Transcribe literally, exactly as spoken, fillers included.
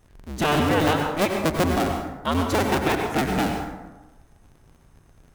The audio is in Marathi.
जालन्याला एक कुटुंब आमच्या डब्यात चढलं.